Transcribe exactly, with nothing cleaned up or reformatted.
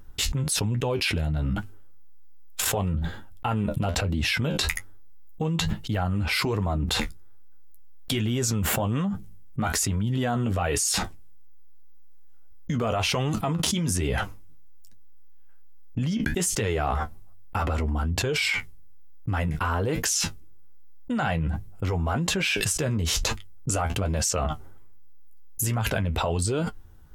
zum Deutschlernen von Ann-Nathalie Schmidt und Jan Schurmand. Gelesen von Maximilian Weiß. Überraschung am Chiemsee. Lieb ist er ja, aber romantisch? Mein Alex? Nein, romantisch ist er nicht, sagt Vanessa. Sie macht eine Pause